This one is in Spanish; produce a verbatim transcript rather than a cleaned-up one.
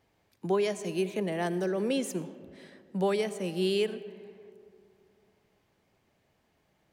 voy a seguir generando lo mismo. Voy a seguir